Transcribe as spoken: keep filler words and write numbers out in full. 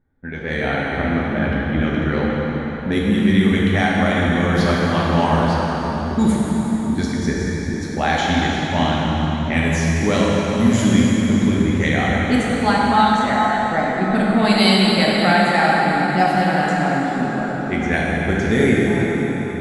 Generative A I, talking about magic, you know the drill. Make me a video of a cat riding a motorcycle on Mars. Oof, it just exists. It's flashy, it's fun, and it's, well, usually completely chaotic. It's the black box era, right? You put a coin in, you get a prize out, and you definitely don't have to know. Exactly, but today,